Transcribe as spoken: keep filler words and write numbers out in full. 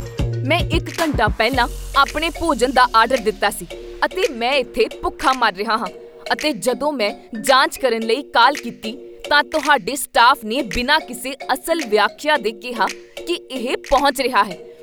ਮੈਂ ਇੱਕ ਘੰਟਾ ਪਹਿਲਾਂ ਆਪਣੇ ਭੋਜਨ ਦਾ ਆਰਡਰ ਦਿੱਤਾ ਸੀ ਅਤੇ ਮੈਂ ਇੱਥੇ ਭੁੱਖਾ ਮਰ ਰਿਹਾ ਹਾਂ ਅਤੇ ਜਦੋਂ ਮੈਂ ਜਾਂਚ ਕਰਨ ਲਈ ਕਾਲ ਕੀਤੀ ਤਾਂ ਤੁਹਾਡੇ ਸਟਾਫ ਨੇ ਬਿਨਾਂ ਕਿਸੇ ਅਸਲ ਵਿਆਖਿਆ ਦੇ ਕਿਹਾ ਕੀ ਇਹ ਪਹੁੰਚ ਰਿਹਾ ਹੈ।